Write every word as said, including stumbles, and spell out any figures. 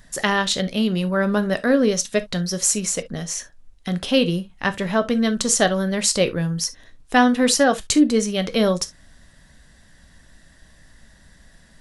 Ash and Amy were among the earliest victims of seasickness, and Katie, after helping them to settle in their staterooms, found herself too dizzy and ill to